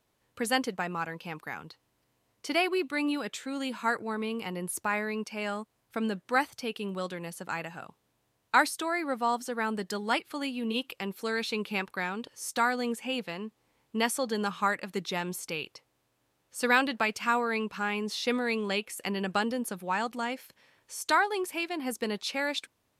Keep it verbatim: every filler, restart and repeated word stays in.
presented by Modern Campground. Today we bring you a truly heartwarming and inspiring tale from the breathtaking wilderness of Idaho. Our story revolves around the delightfully unique and flourishing campground, Starlings Haven, nestled in the heart of the Gem State. Surrounded by towering pines, shimmering lakes, and an abundance of wildlife, Starlings Haven has been a cherished